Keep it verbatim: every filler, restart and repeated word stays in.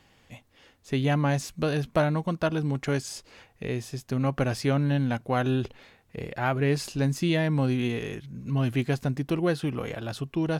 se llama, es, es para no contarles mucho, es, es este, una operación en la cual eh, abres la encía, y modi- modificas tantito el hueso y luego ya la suturas